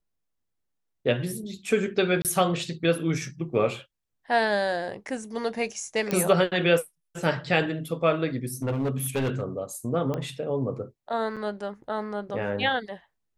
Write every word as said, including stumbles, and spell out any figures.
Ya bizim çocukta böyle bir salmışlık, biraz uyuşukluk var. Ha, kız bunu pek Kız istemiyor. da hani biraz "Heh, kendini toparla" gibisinden, buna bir süre de tanıdı aslında ama işte olmadı. Anladım, anladım. Yani Yani.